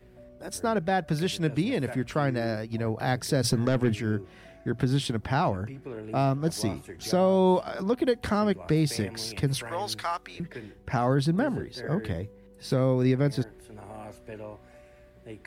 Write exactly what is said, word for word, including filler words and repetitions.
That's not a bad position to be in if you're trying to, you know, access and leverage your your position of power. Um, let's see. So, uh, looking at comic basics, can Skrulls copy powers and memories? Okay. So the events is